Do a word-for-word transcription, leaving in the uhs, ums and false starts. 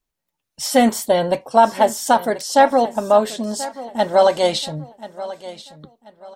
Since then, the club has suffered several promotions and relegation.